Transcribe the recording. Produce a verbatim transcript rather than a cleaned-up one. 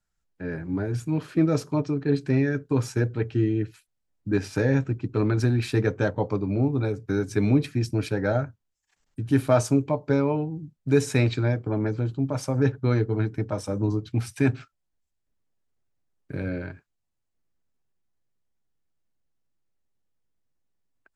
É, mas no fim das contas, o que a gente tem é torcer para que dê certo, que pelo menos ele chegue até a Copa do Mundo, né? Apesar de ser muito difícil não chegar, e que faça um papel decente, né? Pelo menos a gente não passar vergonha, como a gente tem passado nos últimos tempos. É,